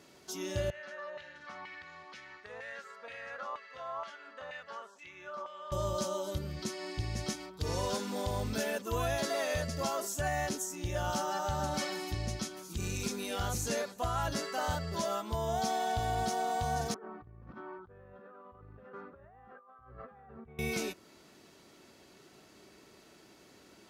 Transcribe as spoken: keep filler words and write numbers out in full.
Yeah. Te espero con devoción. Cómo me duele tu ausencia y me hace falta tu amor. Pero te espero aquí.